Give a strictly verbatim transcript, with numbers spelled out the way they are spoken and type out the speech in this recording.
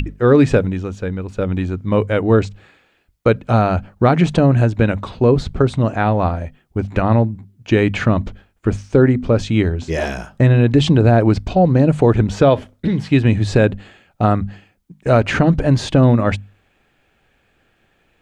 early seventies, let's say, middle seventies at, mo- at worst. But uh, Roger Stone has been a close personal ally with Donald J. Trump for thirty plus years. Yeah. And in addition to that, it was Paul Manafort himself, excuse me, who said, um, uh, Trump and Stone are